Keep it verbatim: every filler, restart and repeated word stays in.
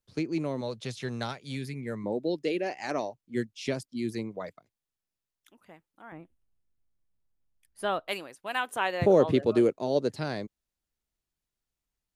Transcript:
completely normal. Just you're not using your mobile data at all. You're just using Wi-Fi. Okay. All right. So anyways, went outside. And Poor people do it all the time.